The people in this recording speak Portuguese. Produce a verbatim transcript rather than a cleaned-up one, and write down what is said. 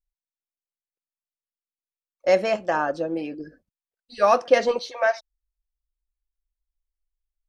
É verdade, amiga. Pior do que a gente imagina.